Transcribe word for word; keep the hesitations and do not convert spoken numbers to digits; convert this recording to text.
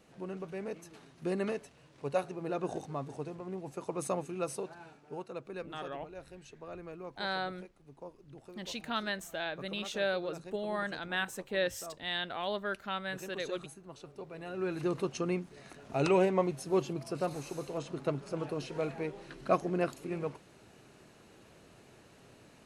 בונן בה באמת, בעין אמת. פותחתי במילה בחוכמה, וחותם במילים רופא כל בשר מפליא לעשות, לראות על הפלא המיוחד ובעלי החיים שברא לי מאלוה הכוח המוחק וכוח דוחה. And she comments that Venetia was born a masochist, and Oliver comments that it would be... חסיד מחשבתו בעניין אלו ילדי אותות שונים, הלא הם המצוות שמקצתם פורשו בתורה שבכתב, מקצתם בתורה שבעל פה, כך הוא מניח תפילין